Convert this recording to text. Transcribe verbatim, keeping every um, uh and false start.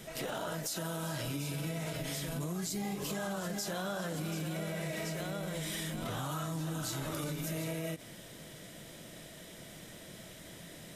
क्या चाहिए मुझे, क्या चाहिए, क्या मुझे